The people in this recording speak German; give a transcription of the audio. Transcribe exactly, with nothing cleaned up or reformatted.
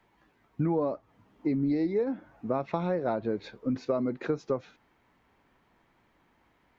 Nur Emilie war verheiratet, und zwar mit Christoph.